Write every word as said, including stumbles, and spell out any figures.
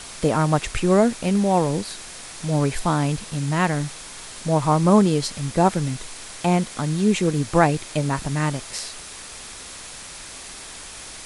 They are much purer in morals, more refined in matter, more harmonious in government, and unusually bright in mathematics.